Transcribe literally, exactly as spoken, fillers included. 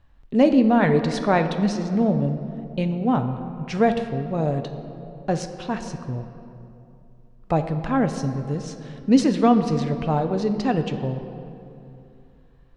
Lady Myrie described Missus Norman in one dreadful word, as classical. By comparison with this, Missus Romsey's reply was intelligible.